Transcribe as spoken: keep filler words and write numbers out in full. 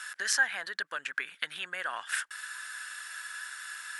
This I handed to Bunderby, and he made off.